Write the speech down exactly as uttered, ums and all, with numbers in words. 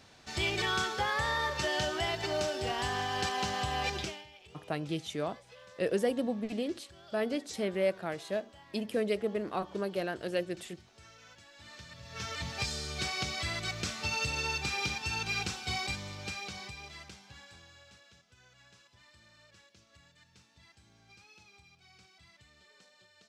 geçiyor. Ee, özellikle bu bilinç bence çevreye karşı. İlk öncelikle benim aklıma gelen özellikle Türk